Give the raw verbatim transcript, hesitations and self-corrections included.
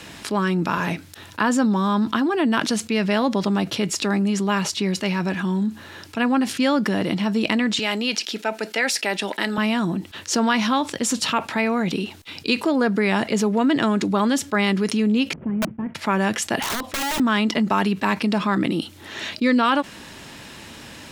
flying by. As a mom, I want to not just be available to my kids during these last years they have at home, but I want to feel good and have the energy I need to keep up with their schedule and my own. So my health is a top priority. Equilibria is a woman-owned wellness brand with unique science-backed products that help bring your mind and body back into harmony. You're not a